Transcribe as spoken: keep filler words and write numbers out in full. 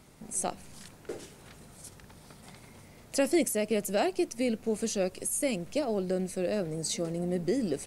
S A F. Trafiksäkerhetsverket vill på försök sänka åldern för övningskörning med bil